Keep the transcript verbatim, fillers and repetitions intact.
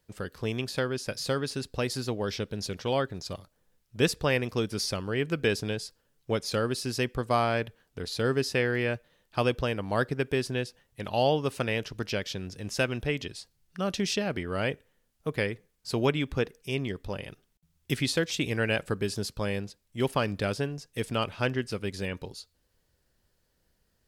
for a cleaning service that services places of worship in Central Arkansas. This plan includes a summary of the business, what services they provide, their service area, how they plan to market the business, and all of the financial projections in seven pages. Not too shabby, right? Okay, so what do you put in your plan? If you search the internet for business plans, you'll find dozens, if not hundreds of examples.